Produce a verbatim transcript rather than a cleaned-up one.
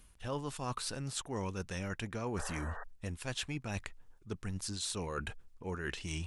Tell the fox and the squirrel that they are to go with you, and fetch me back the prince's sword," ordered he.